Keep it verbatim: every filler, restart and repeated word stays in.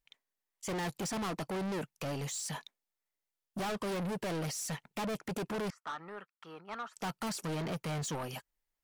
Se näytti samalta kuin nyrkkeilyssä. Jalkojen hypellessä kädet piti puristaa nyrkkiin ja nostaa kasvojen eteen suojaksi.